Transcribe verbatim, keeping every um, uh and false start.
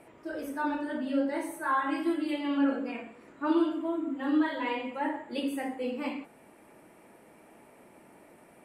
तो इसका मतलब ये होता है सारे जो रियल नंबर होते हैं हम उनको नंबर लाइन पर लिख सकते हैं।